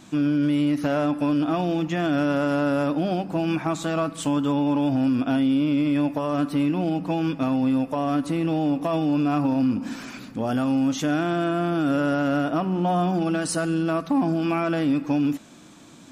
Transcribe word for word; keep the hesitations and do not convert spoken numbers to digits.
ميثاق أو جاءوكم حصرت صدورهم أن يقاتلوكم أو يقاتلوا قومهم ولو شاء الله لسلطهم عليكم